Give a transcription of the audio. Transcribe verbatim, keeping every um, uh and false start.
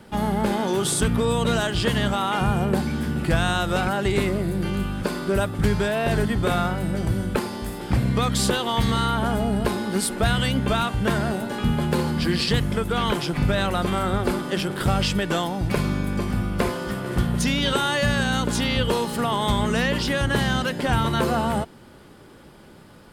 Au secours de la générale, cavalier de la plus belle du bal, boxeur en mal, de sparring partner, je jette le gant, je perds la main et je crache mes dents. Tirailleur, tire au flanc, légionnaire de carnaval.